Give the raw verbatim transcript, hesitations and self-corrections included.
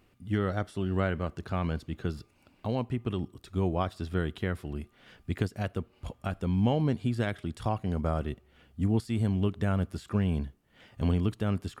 You're absolutely right about the comments, because I want people to to go watch this very carefully, because at the at the moment he's actually talking about it, you will see him look down at the screen. And when he looks down at the screen,